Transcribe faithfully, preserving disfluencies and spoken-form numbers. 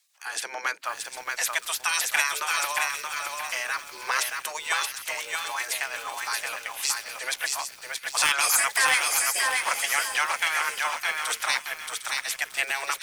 A este momento, a este momento. Es que tú estabas creando algo que era más tuyo que influencia de lo que viste. ¿Te me explico? ¿Te me explico? O sea, lo, lo, lo, lo, porque yo, yo lo que veo, yo lo que veo en tus tracks, es que tiene una